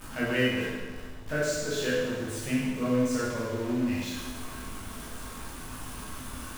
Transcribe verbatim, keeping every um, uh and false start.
I waited, touched the ship with its faint glowing circle of illumination.